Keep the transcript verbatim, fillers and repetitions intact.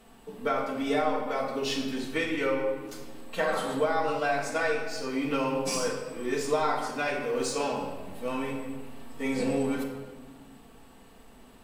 About to be out, about to go shoot this video. Cats was wilding last night, so you know, but it's live tonight though, it's on. You feel me? Things are moving.